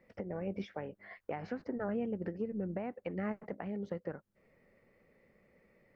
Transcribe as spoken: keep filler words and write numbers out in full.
شفت النوعيه دي شويه، يعني شفت النوعيه اللي بتغير من باب انها تبقى هي المسيطره.